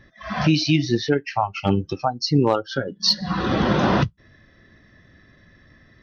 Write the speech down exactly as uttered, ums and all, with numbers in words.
Please use the search function to find similar threads.